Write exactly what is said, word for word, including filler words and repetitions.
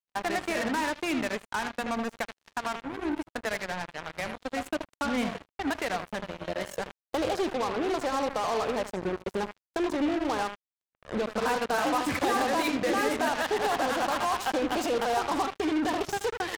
Karena tiedän, mä en ole Tinderissä, aina kun mä myös käyn, mistä mä tiedänkin vähän ja hakemuksessa. Niin. En mä tiedä, onko hän Tinderissä. Eli esikuvamme, millaisia halutaan olla yhdeksänkymmentäisenä? Sellaisia mummoja, jotka näyttää vastaajia Tinderissä. Näyttää tuhatyhdeksänsataakaksikymmentäisiltä ja ovat Tinderissä.